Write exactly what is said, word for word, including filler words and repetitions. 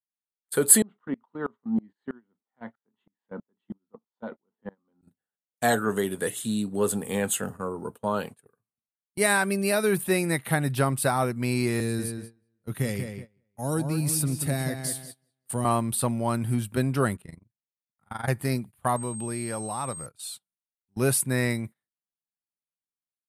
So it seems pretty clear from these series of texts that she said that she was upset with him and aggravated that he wasn't answering her or replying to her. Yeah, I mean, the other thing that kind of jumps out at me is, okay, okay are, are these some texts, texts from someone who's been drinking? I think probably a lot of us listening